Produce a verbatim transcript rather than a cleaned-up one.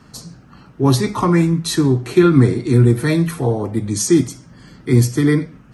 Was he coming to kill me in revenge for the deceit in stealing